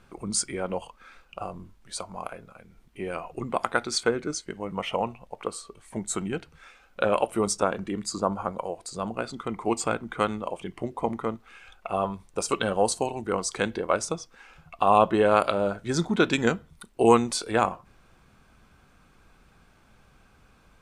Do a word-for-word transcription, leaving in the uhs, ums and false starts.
für uns eher noch, ähm, ich sag mal, ein, ein eher unbeackertes Feld ist. Wir wollen mal schauen, ob das funktioniert, äh, ob wir uns da in dem Zusammenhang auch zusammenreißen können, kurz halten können, auf den Punkt kommen können. Ähm, das wird eine Herausforderung. Wer uns kennt, der weiß das. Aber äh, wir sind guter Dinge und ja,